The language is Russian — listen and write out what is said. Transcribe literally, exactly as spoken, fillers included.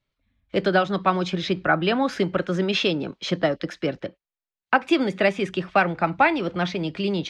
Это должно помочь решить проблему с импортозамещением, считают эксперты. Активность российских фармкомпаний в отношении клинических